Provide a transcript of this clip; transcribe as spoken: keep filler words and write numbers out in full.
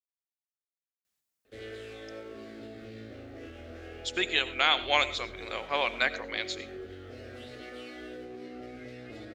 Speaking of not wanting something, though, how about necromancy?